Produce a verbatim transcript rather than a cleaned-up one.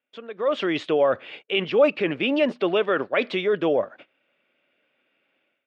From the grocery store, enjoy convenience delivered right to your door.